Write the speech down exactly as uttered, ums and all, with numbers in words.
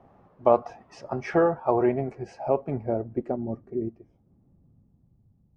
but is unsure how reading is helping her become more creative.